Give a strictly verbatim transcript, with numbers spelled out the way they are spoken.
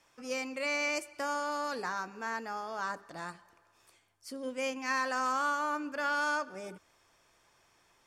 Bien resto la mano atrás, suben al hombro.